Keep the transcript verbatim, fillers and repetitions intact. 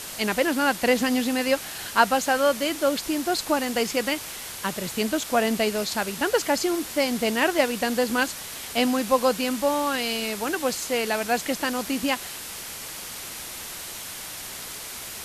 En apenas nada, tres años y medio, ha pasado de doscientos cuarenta y siete a trescientos cuarenta y dos habitantes, casi un centenar de habitantes más en muy poco tiempo. Eh, bueno, pues eh, la verdad es que esta noticia